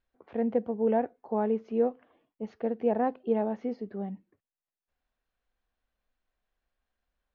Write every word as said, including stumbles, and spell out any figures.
Frente Popular koalizio ezkertiarrak irabazi zituen.